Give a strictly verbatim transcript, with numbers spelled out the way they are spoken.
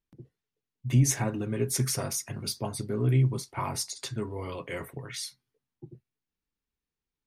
These had limited success and responsibility was passed to the Royal Air Force.